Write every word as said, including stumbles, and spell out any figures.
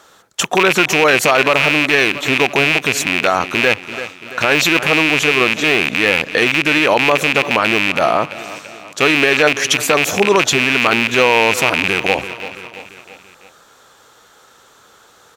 초콜릿을 좋아해서 알바를 하는 게 즐겁고 행복했습니다. 근데 간식을 파는 곳이라 그런지 예, 애기들이 엄마 손잡고 많이 옵니다. 저희 매장 규칙상 손으로 젤리를 만져서 안 되고